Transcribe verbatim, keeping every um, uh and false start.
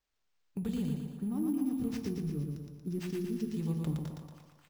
Блин, мама меня просто убьет, если увидит его тут.